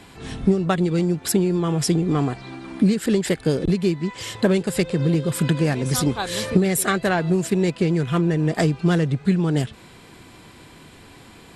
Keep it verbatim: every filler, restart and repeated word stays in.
ñun bari ñu ba ñu suñuy maama suñuy maamaat lii fi lañ fekk liggéey bi te bañ ko fekkee ba léegi wax fa dëgg yàlla gisuñu mais centrale bi mu fi nekkee ñun xam nañ ne ay maladie pulmonaire